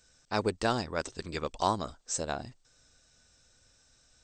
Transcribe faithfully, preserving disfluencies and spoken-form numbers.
I would die rather than give up Alma, said I.